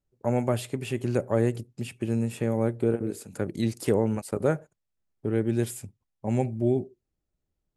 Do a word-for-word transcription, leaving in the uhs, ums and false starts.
Ama başka bir şekilde Ay'a gitmiş birini şey olarak görebilirsin. Tabii ilki olmasa da görebilirsin. Ama bu